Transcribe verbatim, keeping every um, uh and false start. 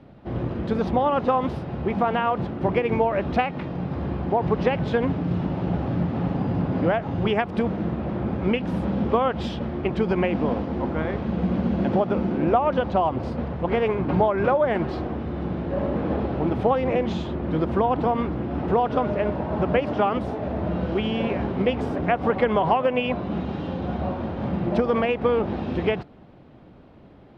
To the smaller toms, we find out for getting more attack, more projection, we have to mix birch into the maple. Okay. And for the larger toms, for getting more low end, from the fourteen inch to the floor tom, floor toms and the bass drums, we mix African mahogany to the maple to get